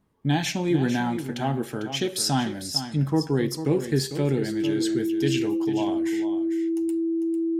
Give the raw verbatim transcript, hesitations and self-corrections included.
Nationally renowned photographer Chip Simons incorporates both his photo images with digital collage.